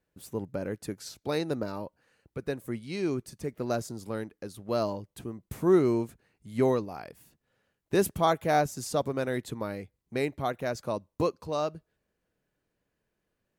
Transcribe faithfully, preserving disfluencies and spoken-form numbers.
a little better, to explain them out, but then for you to take the lessons learned as well to improve your life. This podcast is supplementary to my main podcast called Book Club.